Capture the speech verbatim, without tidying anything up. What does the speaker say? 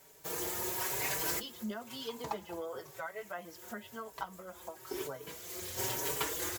Each Nogi individual is guarded by his personal Umber Hulk slave.